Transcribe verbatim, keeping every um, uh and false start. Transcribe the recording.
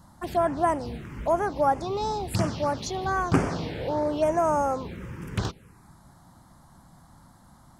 Ja se odbranim. Ove godine sam počela u jednom